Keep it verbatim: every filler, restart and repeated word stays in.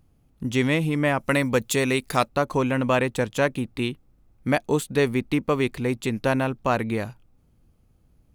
ਜਿਵੇਂ ਹੀ ਮੈਂ ਆਪਣੇ ਬੱਚੇ ਲਈ ਖਾਤਾ ਖੋਲ੍ਹਣ ਬਾਰੇ ਚਰਚਾ ਕੀਤੀ, ਮੈਂ ਉਸ ਦੇ ਵਿੱਤੀ ਭਵਿੱਖ ਲਈ ਚਿੰਤਾ ਨਾਲ ਭਰ ਗਿਆ।